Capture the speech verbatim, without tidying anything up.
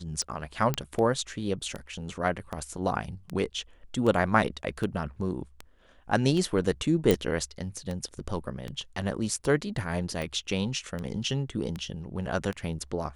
on account of forest tree obstructions right across the line, which, do what I might, I could not move. And these were the two bitterest incidents of the pilgrimage, and at least thirty times I exchanged from engine to engine when other trains bluffed.